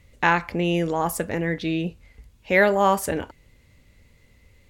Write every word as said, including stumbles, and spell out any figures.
acne, loss of energy, hair loss, and